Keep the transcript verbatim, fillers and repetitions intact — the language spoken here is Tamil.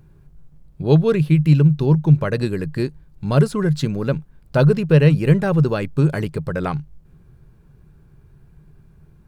ஒவ்வொரு ஹீட்டிலும் தோற்கும் படகுகளுக்கு மறுசுழற்சி மூலம் தகுதி பெற இரண்டாவது வாய்ப்பு அளிக்கப்படலாம்.